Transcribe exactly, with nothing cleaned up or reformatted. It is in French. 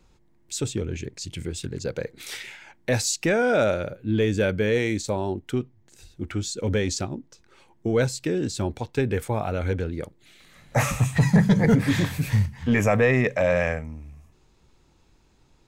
sociologique, si tu veux, sur les abeilles. Est-ce que les abeilles sont toutes ou tous obéissantes ou est-ce qu'elles sont portées des fois à la rébellion? Les abeilles, euh,